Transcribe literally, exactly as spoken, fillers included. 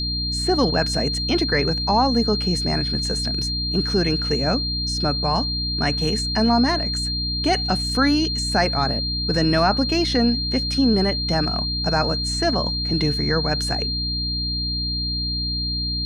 Civil websites integrate with all legal case management systems, including Clio, Smokeball, MyCase, and Lawmatics. Get a free site audit with a no-obligation fifteen-minute demo about what Civil can do for your website.